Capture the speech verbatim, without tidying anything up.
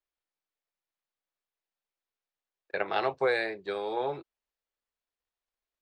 Hermano, pues yo